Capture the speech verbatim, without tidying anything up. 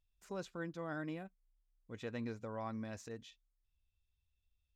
for hernia, which I think is the wrong message.